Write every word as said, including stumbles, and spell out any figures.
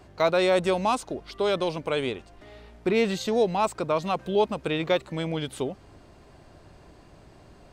Когда я одел маску, что я должен проверить? Прежде всего, маска должна плотно прилегать к моему лицу.